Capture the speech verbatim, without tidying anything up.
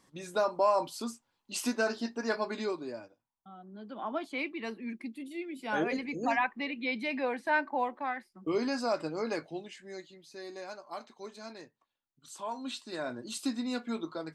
bizden bağımsız istediği hareketleri yapabiliyordu yani. Anladım ama şey biraz ürkütücüymüş yani. Evet, öyle bir evet. Karakteri gece görsen korkarsın. Öyle zaten öyle konuşmuyor kimseyle. Hani artık hoca hani salmıştı yani. İstediğini yapıyorduk hani.